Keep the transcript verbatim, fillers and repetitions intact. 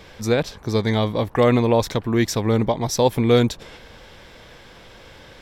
that, because I think I've, I've grown in the last couple of weeks. I've learned about myself and learned